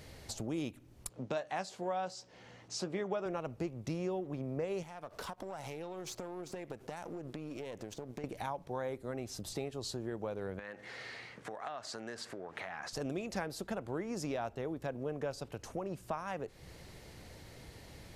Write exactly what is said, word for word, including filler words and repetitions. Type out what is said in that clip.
last week. But as for us, severe weather, not a big deal. We may have a couple of hailers Thursday, but that would be it. There's no big outbreak or any substantial severe weather event for us in this forecast. In the meantime, it's still kind of breezy out there. We've had wind gusts up to twenty-five at